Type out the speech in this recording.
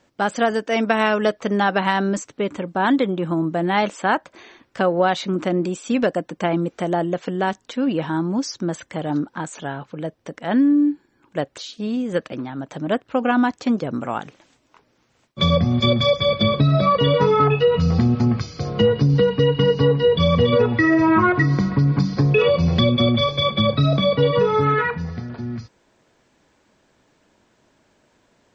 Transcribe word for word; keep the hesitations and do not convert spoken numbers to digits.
በ19 በ22 እና በ25 ሜትር ባንድ እንዲሁም በናይል ሳት ከዋሽንግተን ዲሲ በቀጥታ የሚተላለፍላችሁ የሐሙስ መስከረም አስራ ሁለት ቀን ሁለት ሺህ ዘጠኝ ዓመተ ምህረት ፕሮግራማችን ጀምሯል።